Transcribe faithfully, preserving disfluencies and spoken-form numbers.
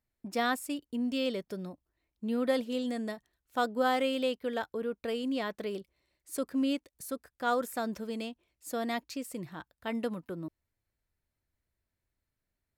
ജാസി ഇന്ത്യയിലെത്തുന്നു, ന്യൂഡൽഹിയിൽ നിന്ന് ഫഗ്വാരയിലേക്കുള്ള ഒരു ട്രെയിൻ യാത്രയിൽ സുഖ്മീത് സുഖ് കൗർ സന്ധുവിനെ (സോനാക്ഷി സിൻഹ) കണ്ടുമുട്ടുന്നു.